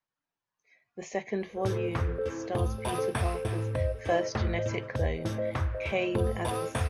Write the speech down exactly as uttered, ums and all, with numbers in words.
The second volume stars Peter Parker's first genetic clone, Kaine as